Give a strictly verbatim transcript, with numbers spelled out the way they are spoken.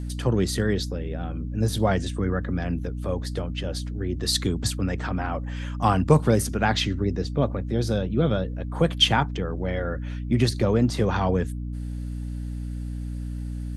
totally seriously. Um, and this is why I just really recommend that folks don't just read the scoops when they come out on book releases, but actually read this book. Like there's a, you have a, a quick chapter where you just go into how if